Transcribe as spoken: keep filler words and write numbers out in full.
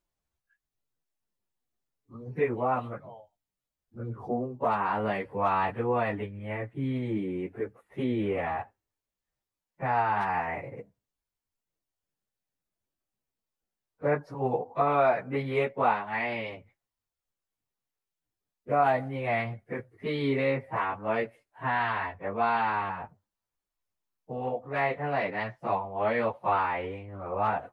รู้สึกว่ามันมันคุ้มกว่าอร่อยกว่าด้วยอะไรเงี้ยพี่เป๊ปซี่อ่ะใช่ก็ถูกก็ได้เยอะกว่าไงก็นี่ไงเป๊ปซี่ได้สามร้อยห้าแต่ว่าโค้กได้เท่าไหร่นะสองร้อยกว่าเองแบบว่า